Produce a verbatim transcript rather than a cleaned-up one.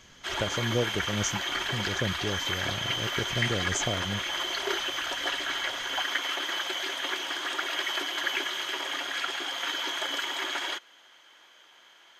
Det som levde for nesten hundre og femti år siden, at det fremdeles har noe.